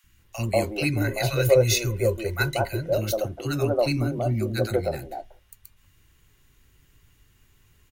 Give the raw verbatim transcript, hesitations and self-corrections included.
El bioclima és la definició bioclimàtica de l'estructura del clima d'un lloc determinat.